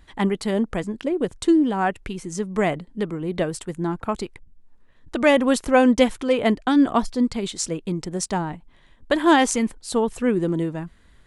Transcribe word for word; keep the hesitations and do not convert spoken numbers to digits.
and returned presently with two large pieces of bread, liberally dosed with narcotic. The bread was thrown deftly and unostentatiously into the sty, but Hyacinth saw through the manoeuvre.